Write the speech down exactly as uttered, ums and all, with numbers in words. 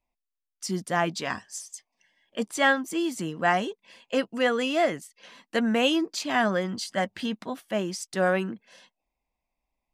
to digest. It sounds easy, right? It really is. The main challenge that people face during